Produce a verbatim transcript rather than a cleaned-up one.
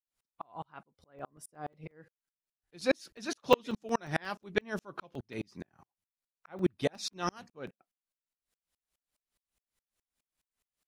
I'll have a play on the side here. Is this is this closing four and a half? We've been here for a couple days now. I would guess not, but